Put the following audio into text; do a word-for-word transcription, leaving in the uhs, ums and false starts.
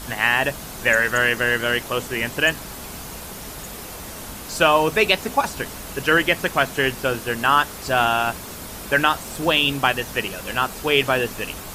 had very, very, very, very close to the incident. So they get sequestered. The jury gets sequestered, so they're not uh, they're not swayed by this video. They're not swayed by this video.